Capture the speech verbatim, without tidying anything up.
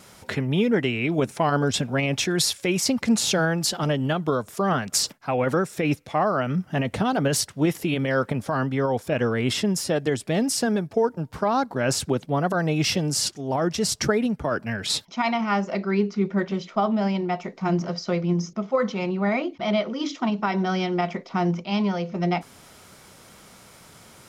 community with farmers and ranchers facing concerns on a number of fronts. However, Faith Parham, an economist with the American Farm Bureau Federation, said there's been some important progress with one of our nation's largest trading partners. China has agreed to purchase twelve million metric tons of soybeans before January and at least twenty-five million metric tons annually for the next